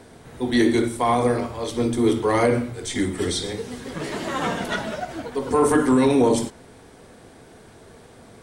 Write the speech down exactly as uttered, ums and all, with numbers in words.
He'll be a good father and a husband to his bride. That's you, Chrissy. The perfect groom loves